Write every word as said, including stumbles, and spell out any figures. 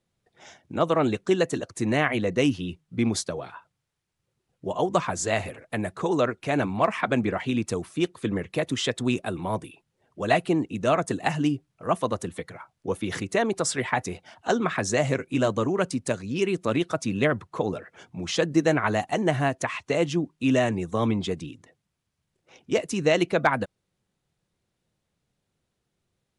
نظراً لقلة الاقتناع لديه بمستواه. وأوضح زاهر أن كولر كان مرحباً برحيل توفيق في الميركاتو الشتوي الماضي، ولكن إدارة الأهلي رفضت الفكرة. وفي ختام تصريحاته ألمح زاهر إلى ضرورة تغيير طريقة لعب كولر، مشدداً على أنها تحتاج إلى نظام جديد. يأتي ذلك بعد